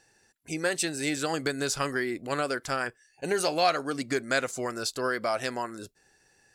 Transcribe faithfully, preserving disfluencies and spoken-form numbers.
he mentions he's only been this hungry one other time. And there's a lot of really good metaphor in this story about him on his